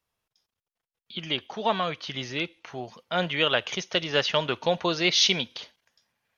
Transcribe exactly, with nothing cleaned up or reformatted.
Il est couramment utilisé pour induire la cristallisation de composés chimiques.